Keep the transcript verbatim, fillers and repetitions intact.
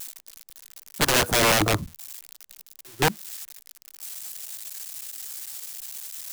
Evet, anladım. Hı hı.